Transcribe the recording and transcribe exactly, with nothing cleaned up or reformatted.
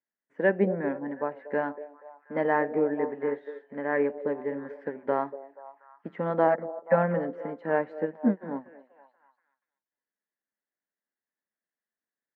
Sıra bilmiyorum hani başka neler görülebilir, neler yapılabilir Mısır'da. Hiç ona dair görmedim. Sen hiç araştırdın mı?